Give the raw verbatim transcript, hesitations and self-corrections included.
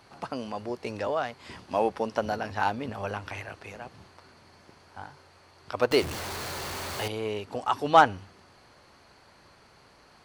pang mabuting gawa, eh, mapupunta na lang sa amin na walang kahirap-hirap. Ha? Kapatid, eh, kung ako man,